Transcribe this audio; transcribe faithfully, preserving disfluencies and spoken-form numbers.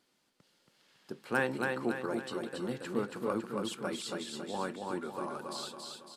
The plan incorporated a network of open spaces and wide boulevards.